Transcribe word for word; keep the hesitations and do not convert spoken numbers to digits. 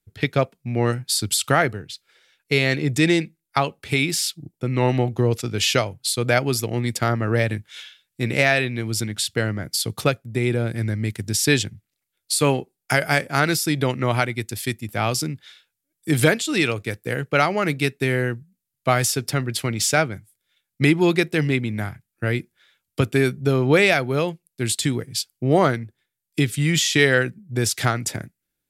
pick up more subscribers. And it didn't outpace the normal growth of the show. So that was the only time I ran an, an ad, and it was an experiment. So collect data and then make a decision. So I, I honestly don't know how to get to fifty thousand. Eventually it'll get there, but I want to get there by September twenty-seventh. Maybe we'll get there, maybe not, right? But the, the way I will, there's two ways. One, if you share this content,